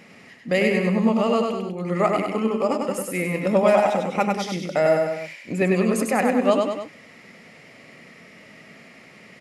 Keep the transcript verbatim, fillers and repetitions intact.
باين ان هم غلط والرأي كله غلط، بس يعني اللي هو عشان محدش يبقى زي ما بنقول ماسك عليهم غلط.